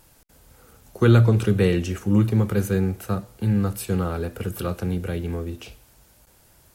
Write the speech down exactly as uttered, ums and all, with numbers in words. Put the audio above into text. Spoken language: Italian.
Quella contro i belgi fu l'ultima presenza in nazionale per Zlatan Ibrahimović.